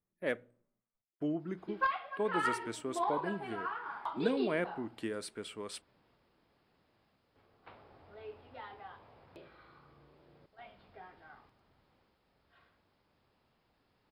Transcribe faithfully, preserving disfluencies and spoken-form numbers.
É público, todas as pessoas podem ver. Não é porque as pessoas... Lady Gaga. Lady Gaga.